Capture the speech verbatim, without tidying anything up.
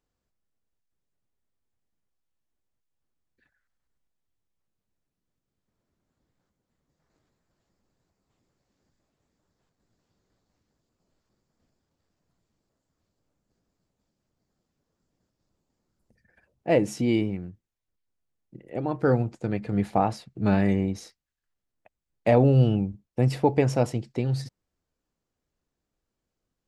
É, se é uma pergunta também que eu me faço, mas é um, antes se for pensar assim que tem um